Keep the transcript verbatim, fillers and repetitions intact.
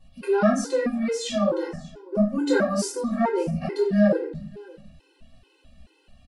glanced over his shoulder. Maputo was still running and alone.